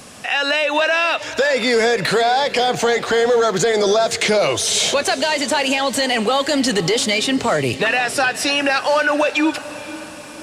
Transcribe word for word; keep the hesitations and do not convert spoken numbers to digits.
L A, what up? Thank you, Head Crack. I'm Frank Kramer, representing the left coast. What's up, guys? It's Heidi Hamilton, and welcome to the Dish Nation party. Now that's our team. Now on to what you've